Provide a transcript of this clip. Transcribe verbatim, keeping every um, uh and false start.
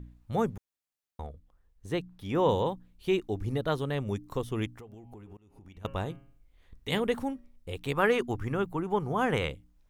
মই বুজি নাপাওঁ যে কিয় সেই অভিনেতাজনে মুখ্য চৰিত্ৰবোৰ কৰিবলৈ সুবিধা পায়। তেওঁ দেখোন একেবাৰেই অভিনয় কৰিব নোৱাৰে।